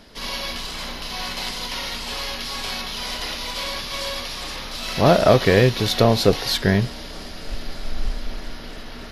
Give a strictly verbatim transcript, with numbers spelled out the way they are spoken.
What? Okay, just don't set the screen.